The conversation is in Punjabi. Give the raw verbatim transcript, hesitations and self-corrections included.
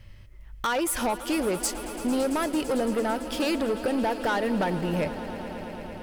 ਆਈਸ ਹਾਕੀ ਵਿੱਚ ਨਿਯਮਾਂ ਦੀ ਉਲੰਘਣਾ ਖੇਡ ਰੁਕਣ ਦਾ ਕਾਰਨ ਬਣਦੀ ਹੈ।